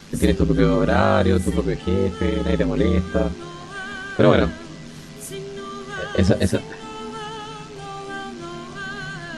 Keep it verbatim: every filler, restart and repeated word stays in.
Tienes tu propio horario, tu propio jefe, nadie te molesta. Pero bueno, eso, eso,